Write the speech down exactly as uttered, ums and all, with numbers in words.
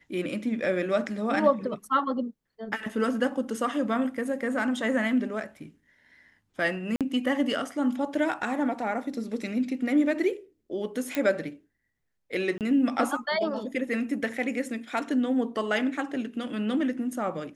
يعني انت بيبقى الوقت اللي هو انا ايوه، في بتبقى الوقت صعبة جدا بجد. انا في الوقت ده كنت صاحي وبعمل كذا كذا، انا مش عايزه انام دلوقتي. فان انت تاخدي اصلا فتره على ما تعرفي تظبطي ان انت تنامي بدري وتصحي بدري، الاتنين كمان اصلا مع بعض، ده فكره ان انت تدخلي جسمك في حاله النوم وتطلعيه من حاله الاتنو- النوم، الاتنين صعبين.